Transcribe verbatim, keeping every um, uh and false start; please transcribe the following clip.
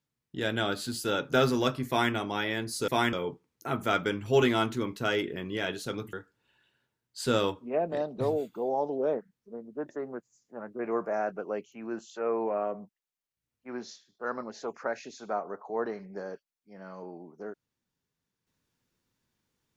Yeah, no, it's just uh, that was a lucky find on my end. So fine, so I've, I've been holding on to them tight, and yeah, I just I'm looking for. So Yeah, man, go go all the way. I mean, the good thing with, you know, good or bad, but like he was so um he was Berman was so precious about recording that, you know, there